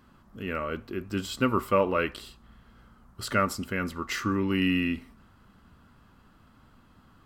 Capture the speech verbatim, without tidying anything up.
you know, it, it just never felt like Wisconsin fans were truly